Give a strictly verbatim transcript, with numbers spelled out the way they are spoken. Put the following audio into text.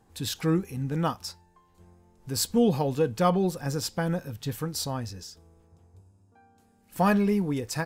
to screw in the nut. The spool holder doubles as a spanner of different sizes. Finally, we attach